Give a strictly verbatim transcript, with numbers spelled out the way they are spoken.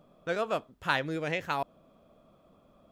แล้วก็แบบผายมือไปให้เขา